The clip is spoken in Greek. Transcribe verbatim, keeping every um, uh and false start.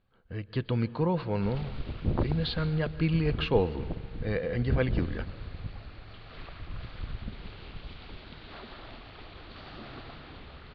Ε, και το μικρόφωνο είναι σαν μια πύλη εξόδου. Ε, εγκεφαλική δουλειά.